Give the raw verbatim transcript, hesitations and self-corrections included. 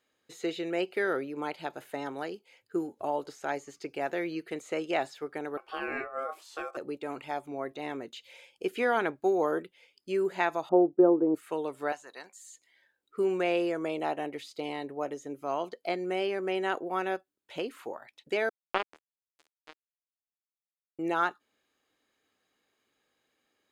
decision maker, or you might have a family who all decides this together, you can say, yes, we're going to repair the roof so that we don't have more damage. If you're on a board, you have a whole building full of residents who may or may not understand what is involved and may or may not want to pay for it. They're not